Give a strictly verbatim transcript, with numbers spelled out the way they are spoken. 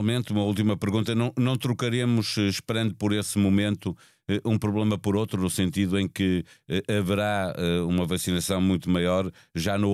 Uma última pergunta, não, não trocaremos, esperando por esse momento, um problema por outro, no sentido em que haverá uma vacinação muito maior já no